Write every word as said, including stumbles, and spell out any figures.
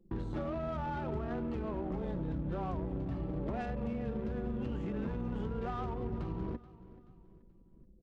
So I, when you're winning, don't. When you lose, you lose alone.